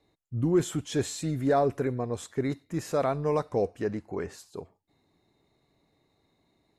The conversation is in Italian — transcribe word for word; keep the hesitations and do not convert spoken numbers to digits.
Due successivi altri manoscritti saranno la copia di questo.